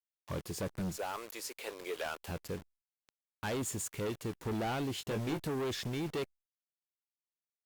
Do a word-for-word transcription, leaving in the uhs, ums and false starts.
Heute sagt man Samen, die sie kennengelernt hatte. Eiseskälte, Polarlichter, Meteore, Schneedecken.